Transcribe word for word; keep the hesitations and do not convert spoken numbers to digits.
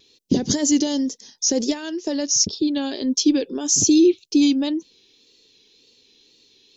Herr Präsident, seit Jahren verletzt China in Tibet massiv die Menschen.